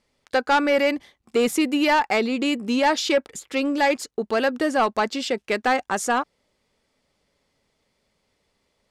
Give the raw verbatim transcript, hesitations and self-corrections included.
सप्तका मेरेन देसीदिया एलईडी दिया शेप्ड स्ट्रिंग लायट्स उपलब्ध जावपाची शक्यताय आसा ?